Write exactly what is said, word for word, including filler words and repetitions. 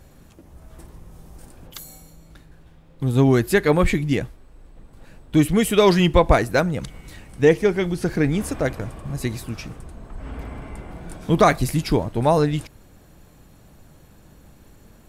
Грузовой отсек. А мы вообще где? То есть мы сюда уже не попасть, да, мне? Да я хотел как бы сохраниться так-то, на всякий случай. Ну так, если что, а то мало ли.